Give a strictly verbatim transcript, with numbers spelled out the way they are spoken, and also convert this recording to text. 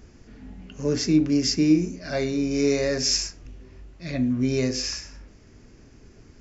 O C B C I E A S and V S